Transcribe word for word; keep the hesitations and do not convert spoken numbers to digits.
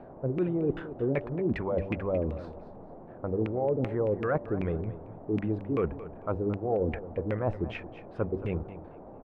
and will you direct me to where she dwells? And the reward of your directing me will be as good as the reward of your message, said the king.